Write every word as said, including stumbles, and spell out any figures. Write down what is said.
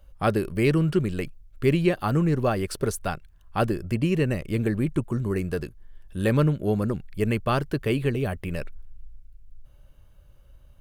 அது வேறொன்றுமில்லை பெரிய அநுநிர்வா எக்ஸ்பிரஸ்தான் அது திடீரென எங்கள் வீட்டுக்குள் நுழைந்தது லெமனும் ஓமனும் என்னைப் பார்த்து கைகளை ஆட்டினர்.